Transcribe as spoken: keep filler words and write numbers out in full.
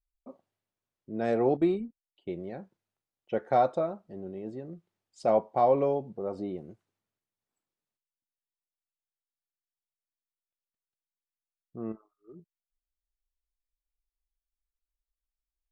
Nairobi, Kenia, Jakarta, Indonesien, Sao Paulo, Brasilien. Mhm.